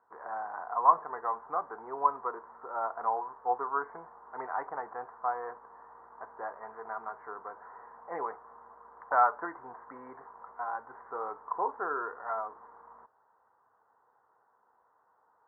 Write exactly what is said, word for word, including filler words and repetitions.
uh, a long time ago. It's not the new one, but it's uh, an old, older version. I mean, I can identify it as that engine. I'm not sure, but anyway, uh, thirteen speed. Uh, this is a closer. Uh,